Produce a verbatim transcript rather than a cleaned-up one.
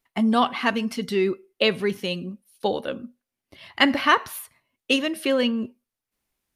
and not having to do everything for them. And perhaps even feeling